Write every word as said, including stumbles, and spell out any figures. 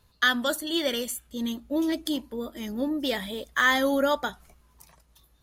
Ambos líderes tienen un equipo en un viaje a Europa.